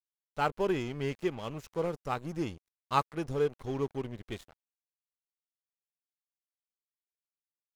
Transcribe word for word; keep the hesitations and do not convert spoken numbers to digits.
তারপরে মেয়েকে মানুষ করার তাগিদেই আঁকড়ে ধরেন ক্ষৌরকর্মীর পেশা।